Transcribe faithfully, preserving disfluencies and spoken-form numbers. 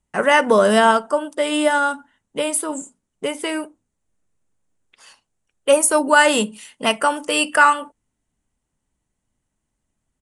tạo ra bởi ờ, công ty uh, Denso, Denso, Densoway là công ty con